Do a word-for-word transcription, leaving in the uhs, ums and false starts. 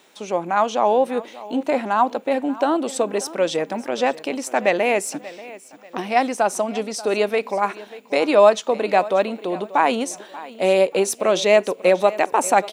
No jornal já houve internauta perguntando sobre esse projeto. É um projeto que ele estabelece a realização de vistoria veicular periódica obrigatória em todo o país. É, esse projeto, eu vou até passar aqui